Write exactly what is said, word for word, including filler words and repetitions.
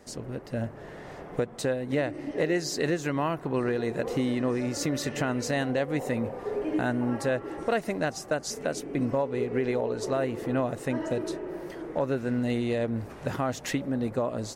So, but, uh, but uh, yeah, it is it is remarkable, really, that he you know he seems to transcend everything, and uh, but I think that's that's that's been Bobby really all his life. You know, I think that other than the um, the harsh treatment he got as